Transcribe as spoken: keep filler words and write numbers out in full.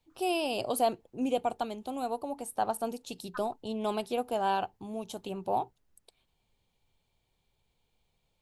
que, o sea, mi departamento nuevo como que está bastante chiquito y no me quiero quedar mucho tiempo.